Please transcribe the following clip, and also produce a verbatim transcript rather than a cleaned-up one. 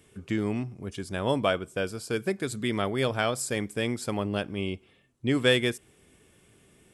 Doom, which is now owned by Bethesda. So I think this would be my wheelhouse. Same thing. Someone lent me New Vegas.